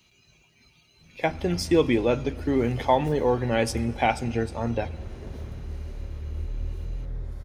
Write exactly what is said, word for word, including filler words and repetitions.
Captain Sealby led the crew in calmly organizing the passengers on deck.